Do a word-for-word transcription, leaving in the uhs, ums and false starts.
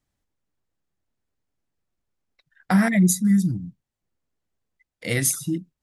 Ah, é esse mesmo. Esse.